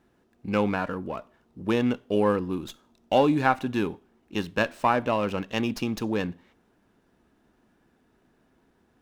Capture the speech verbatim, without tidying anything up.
no matter what, win or lose. All you have to do is bet five dollars on any team to win.